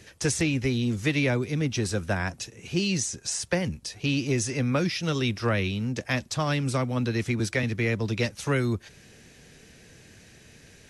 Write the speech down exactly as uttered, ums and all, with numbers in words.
to see the video images of that. He's spent. He is emotionally drained. At times, I wondered if he was going to be able to get through